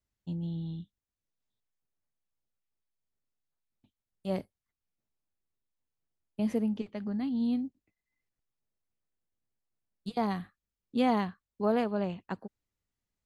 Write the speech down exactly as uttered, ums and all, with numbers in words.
Ini ya yang sering kita gunain. Iya, ya, boleh, boleh. Aku